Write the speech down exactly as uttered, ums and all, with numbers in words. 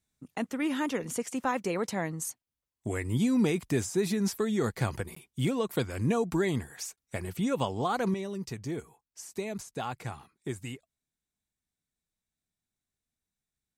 and three sixty-five day returns. When you make decisions for your company, you look for the no-brainers. And if you have a lot of mailing to do, Stamps dot com is the